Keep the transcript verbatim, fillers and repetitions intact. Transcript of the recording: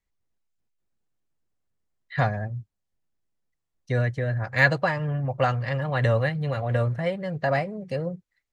Trời ơi, chưa chưa thật. À tôi có ăn một lần, ăn ở ngoài đường ấy, nhưng mà ngoài đường thấy nó người ta bán kiểu